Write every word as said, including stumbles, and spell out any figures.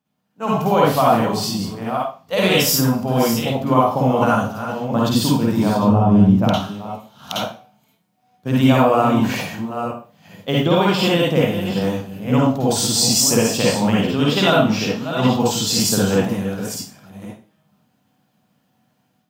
Non puoi fare così, deve essere un po', un po' più accomodata, no? Ma Gesù predicava la verità, predicava la vita. E dove c'è le tenebre non può sussistere, cioè, o meglio, dove c'è la luce non può sussistere le tenebre.